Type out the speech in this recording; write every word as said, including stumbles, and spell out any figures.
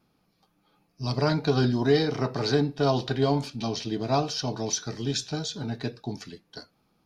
La branca de Llorer representa el triomf dels liberals sobre els carlistes en aquest conflicte.